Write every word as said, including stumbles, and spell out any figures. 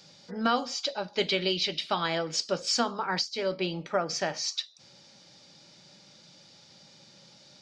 most of the deleted files, but some are still being processed.